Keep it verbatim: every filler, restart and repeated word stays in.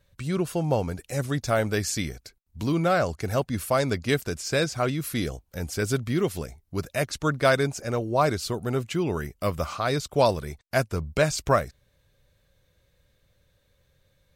beautiful moment every time they see it. Blue Nile can help you find the gift that says how you feel and says it beautifully, with expert guidance and a wide assortment of jewelry of the highest quality at the best price.